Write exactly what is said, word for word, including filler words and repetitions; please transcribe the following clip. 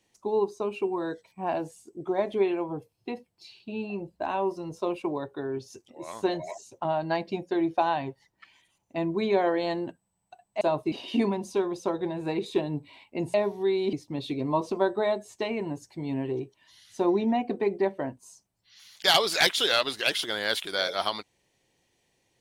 School of Social Work has graduated over fifteen thousand social workers wow. since uh, nineteen thirty-five. And we are in Southeast Human Service Organization in every East Michigan. Most of our grads stay in this community. So we make a big difference. Yeah, I was actually, I was actually going to ask you that. Uh, how many